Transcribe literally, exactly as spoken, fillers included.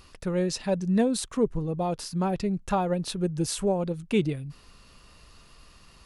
Therese had no scruple about smiting tyrants with the sword of Gideon.